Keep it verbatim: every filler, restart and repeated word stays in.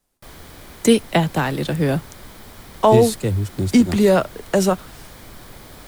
Det er dejligt at høre. Og det skal jeg huske næste I gang. Bliver, altså,